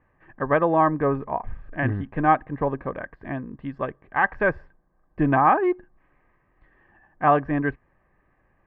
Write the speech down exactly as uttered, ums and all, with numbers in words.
a red alarm goes off, and mm-hmm. he cannot control the codex. And he's like, access denied? Alexander's